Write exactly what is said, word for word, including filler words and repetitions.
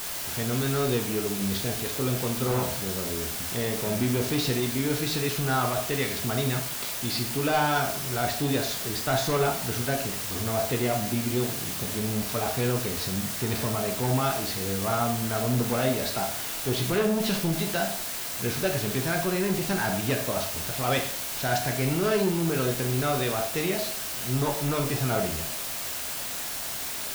fenómeno de bioluminiscencia. Esto lo encontró eh, con Vibrio fischeri. Vibrio fischeri es una bacteria que es marina y si tú la, la estudias, está sola, resulta que es pues una bacteria, un vibrio, que tiene un flagelo que se, tiene forma de coma y se va nadando por ahí y ya está. Pero si pones muchas puntitas, resulta que se empiezan a correr y empiezan a brillar todas las puntas a la vez. O sea, hasta que no hay un número determinado de bacterias, no, no empiezan a brillar.